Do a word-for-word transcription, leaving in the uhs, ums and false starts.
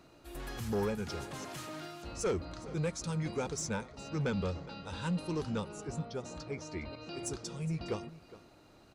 and more energized. So, the next time you grab a snack, remember, a handful of nuts isn't just tasty, it's a tiny gut